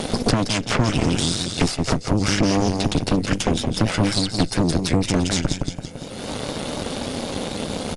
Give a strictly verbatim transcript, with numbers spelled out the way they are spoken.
Stage produce is proportional to the temperature difference between the two junctions.